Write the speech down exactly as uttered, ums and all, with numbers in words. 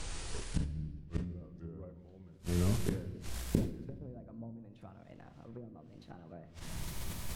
the right moment, you know? Yeah. Especially like a moment in Toronto right now, a real moment in Toronto, right?